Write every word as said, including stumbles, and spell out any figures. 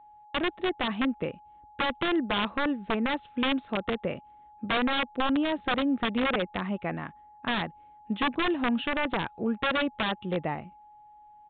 ᱵᱷᱟᱨᱚᱛ ᱨᱮ ᱛᱟᱦᱮᱱᱛᱮ ᱯᱮᱴᱮᱞ ᱵᱟᱦᱚᱞ ᱵᱷᱮᱱᱟᱥ ᱯᱷᱤᱞᱢᱥ ᱦᱚᱛᱮᱛᱮ ᱵᱮᱱᱟᱣ ᱯᱩᱱᱭᱟ ᱥᱮᱨᱮᱧ ᱵᱷᱤᱰᱤᱭᱳ ᱨᱮᱭ ᱛᱟᱦᱮᱸ ᱠᱟᱱᱟ ᱟᱨ ᱡᱩᱜᱚᱞ ᱦᱚᱝᱥᱚᱨᱟᱡᱽ ᱟᱜ ᱩᱞᱴᱟᱹᱨᱮᱭ ᱯᱟᱴ ᱞᱮᱫᱟᱭ ᱾